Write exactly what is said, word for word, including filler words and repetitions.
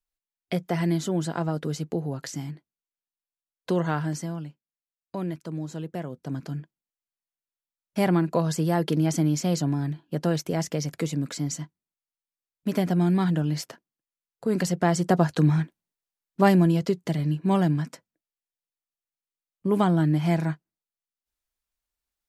Että hänen suunsa avautuisi puhuakseen. Turhaahan se oli. Onnettomuus oli peruuttamaton. Herman kohosi jäykin jäseniin seisomaan ja toisti äskeiset kysymyksensä. Miten tämä on mahdollista? Kuinka se pääsi tapahtumaan? Vaimoni ja tyttäreni, molemmat. Luvallanne, herra.